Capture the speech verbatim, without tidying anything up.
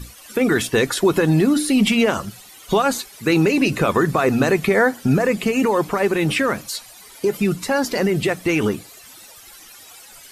Fingersticks with a new C G M. Plus, they may be covered by Medicare, Medicaid, or private insurance if you test and inject daily.